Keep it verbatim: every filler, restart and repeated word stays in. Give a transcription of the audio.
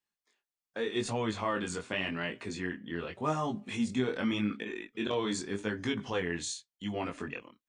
It's always hard as a fan, right? Because you're you're like, well, he's good. I mean, it, it always if they're good players, you want to forgive them.